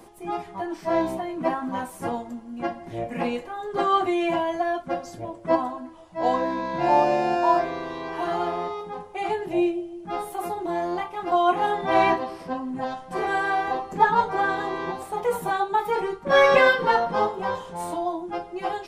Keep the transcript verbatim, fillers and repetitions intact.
Den skönsta gamla sången redan då vi alla var små barn. Oj, oj, oj, här är en visa som alla kan vara med och sjunga. Trattla och dansa tillsammans i rytmen gamla unga. Sången